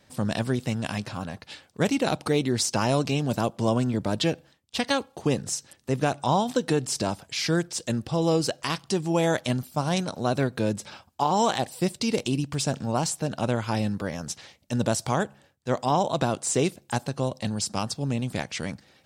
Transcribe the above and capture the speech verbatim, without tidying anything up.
From everything iconic. Ready to upgrade your style game without blowing your budget? Check out Quince. They've got all the good stuff, shirts and polos, activewear, and fine leather goods, all at fifty to eighty percent less than other high-end brands. And the best part? They're all about safe, ethical, and responsible manufacturing.